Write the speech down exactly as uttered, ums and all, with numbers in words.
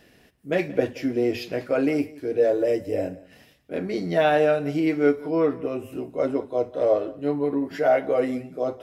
megbecsülésnek a légköre legyen. Mert mindnyájan hívők hordozzuk azokat a nyomorúságainkat,